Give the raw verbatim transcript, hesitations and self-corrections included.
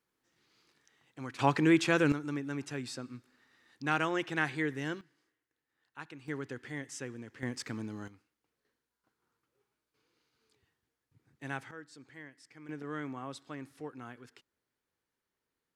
And we're talking to each other, and let me, let me tell you something. Not only can I hear them, I can hear what their parents say when their parents come in the room. And I've heard some parents come into the room while I was playing Fortnite with kids.